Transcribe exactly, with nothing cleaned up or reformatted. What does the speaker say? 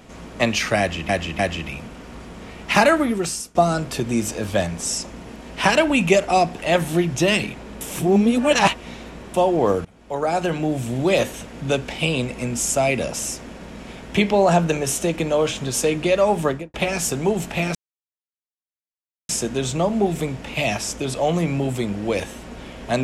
and tragedy. tragedy. How do we respond to these events? How do we get up every day? Forward, or rather move with the pain inside us. People have the mistaken notion to say, get over it, get past it, move past it. There's no moving past, there's only moving with.